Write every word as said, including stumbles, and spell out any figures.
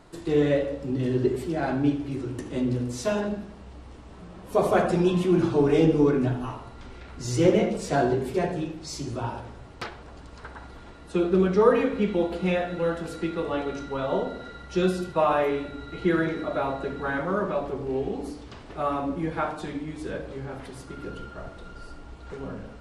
في عميد بيقول إنجلسان ففاتميكيون هورينورنا آ زنت سالفياتي سيفار. So the majority of people can't learn to speak a language well just by hearing about the grammar, about the rules. Um, you have to use it, you have to speak it to practice, to learn it.